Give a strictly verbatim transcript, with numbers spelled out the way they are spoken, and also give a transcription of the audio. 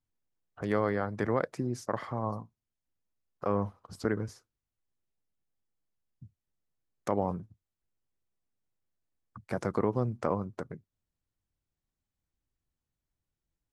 ايوه يعني دلوقتي صراحة. اه ستوري بس. طبعا. كتجربة انت اه انت بت-